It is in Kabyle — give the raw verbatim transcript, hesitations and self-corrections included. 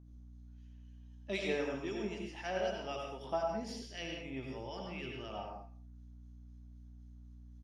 Agrawliw yettḥarab ɣef uxxam-is ayen yebɣun yeḍra.